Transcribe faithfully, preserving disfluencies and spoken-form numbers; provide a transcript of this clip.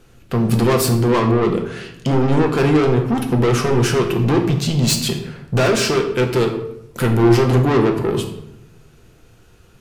там, в двадцать два года. И у него карьерный путь, по большому счету, до пятидесяти. Дальше это как бы уже другой вопрос.